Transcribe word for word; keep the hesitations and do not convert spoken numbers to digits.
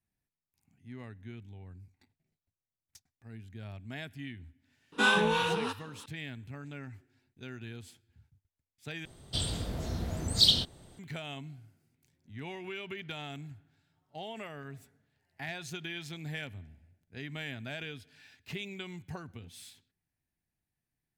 You are good, Lord. Praise God. Matthew six, verse ten. Turn there. There it is. Say that. Come, your will be done on earth as it is in heaven. Amen. That is kingdom purpose.